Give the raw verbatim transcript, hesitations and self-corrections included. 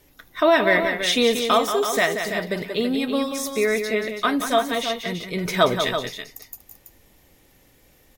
However, she is also said to have been amiable, spirited, unselfish, and intelligent.